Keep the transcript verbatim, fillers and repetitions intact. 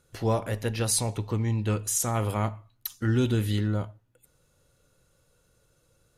Poix est adjacente aux communes de Saint-Vrain, Leudeville,